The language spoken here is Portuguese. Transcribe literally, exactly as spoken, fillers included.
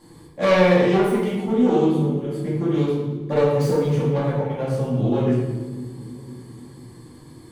É, eu fiquei curioso, eu fiquei curioso para ver se alguém tinha alguma recomendação boa